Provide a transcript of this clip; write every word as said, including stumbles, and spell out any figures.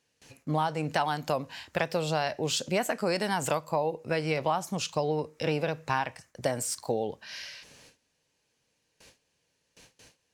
mladým talentom, pretože už viac ako jedenásť rokov vedie vlastnú školu River Park Dance School.